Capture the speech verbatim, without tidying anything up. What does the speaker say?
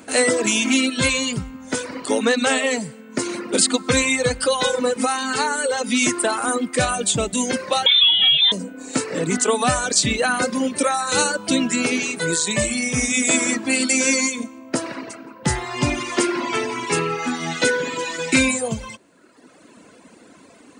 Eri lì come me per scoprire come va la vita, a un calcio ad un pallone e ritrovarci ad un tratto indivisibili.